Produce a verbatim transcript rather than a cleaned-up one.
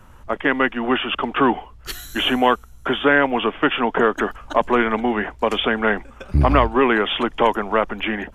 I can't make your wishes come true. You see, Mark, Kazam was a fictional character I played in a movie by the same name. I'm not really a slick-talking rapping genie.